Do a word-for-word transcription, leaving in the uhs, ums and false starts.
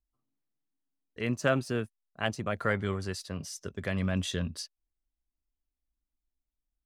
In terms of antimicrobial resistance that Begonia mentioned,